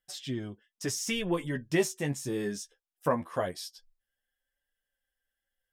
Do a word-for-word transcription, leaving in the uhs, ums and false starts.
you to see what your distance is from Christ.